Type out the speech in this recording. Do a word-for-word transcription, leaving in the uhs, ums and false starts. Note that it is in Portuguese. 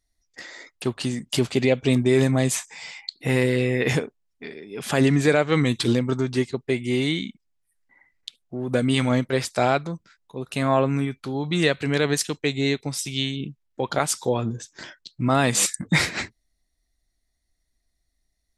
que eu, que, que eu queria aprender, né? Mas é, eu falhei miseravelmente. Eu lembro do dia que eu peguei o da minha irmã emprestado, coloquei uma aula no YouTube e a primeira vez que eu peguei eu consegui tocar as cordas. Mas